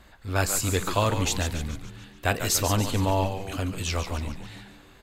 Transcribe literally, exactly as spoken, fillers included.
و سیب کار میشنویم در اصفهانی که ما میخوایم اجرا کنیم.